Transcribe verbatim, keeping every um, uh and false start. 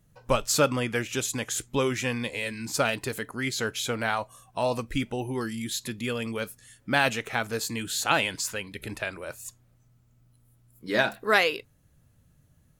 But suddenly there's just an explosion in scientific research, so now all the people who are used to dealing with magic have this new science thing to contend with. Yeah. Right.